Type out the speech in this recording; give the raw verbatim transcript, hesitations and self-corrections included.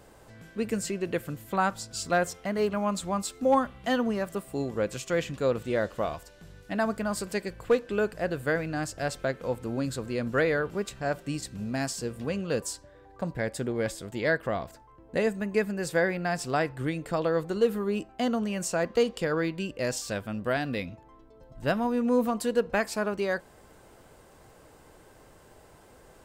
We can see the different flaps, slats and ailerons once more, and we have the full registration code of the aircraft. And now we can also take a quick look at a very nice aspect of the wings of the Embraer, which have these massive winglets compared to the rest of the aircraft. They have been given this very nice light green color of the livery, and on the inside they carry the S seven branding. Then when we move on to the backside of the aircraft,